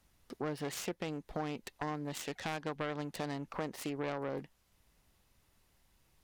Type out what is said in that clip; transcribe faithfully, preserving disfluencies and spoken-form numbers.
was a shipping point on the Chicago, Burlington, and Quincy Railroad.